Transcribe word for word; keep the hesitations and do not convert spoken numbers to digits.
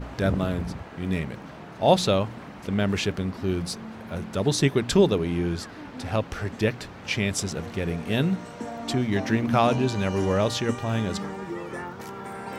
deadlines, you name it. Also, the membership includes a double secret tool that we use to help predict chances of getting in to your dream colleges and everywhere else you're applying, as